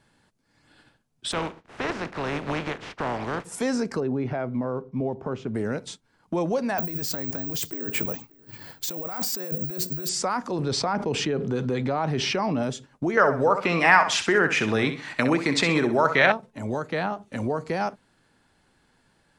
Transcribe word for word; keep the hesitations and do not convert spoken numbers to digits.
So physically, we get stronger. Physically, we have more, more perseverance. Well, wouldn't that be the same thing with spiritually? So what I said, this, this cycle of discipleship that, that God has shown us, we are working out spiritually, and we continue to work out and work out and work out.